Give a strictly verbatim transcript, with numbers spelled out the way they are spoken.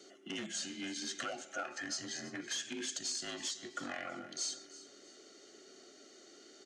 Use uses golf practice as an excuse to search the grounds.